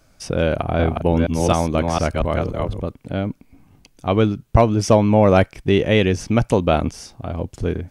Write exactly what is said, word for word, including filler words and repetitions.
So I uh, won't sound like psychedelics, but um, I will probably sound more like the eighties metal bands. I hopefully